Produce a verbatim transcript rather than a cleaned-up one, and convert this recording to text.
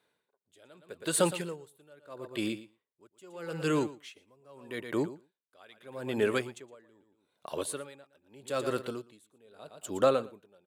జనం పెద్ద సంఖ్యలో వస్తున్నారు కాబట్టి వచ్చే వాళ్ళందరూ క్షేమంగా ఉండేట్టు కార్యక్రమాన్ని నిర్వహించే వాళ్ళు అవసరమైన అన్ని జాగ్రత్తలు తీసుకునేలా చూడాలనుకుంటున్నాను.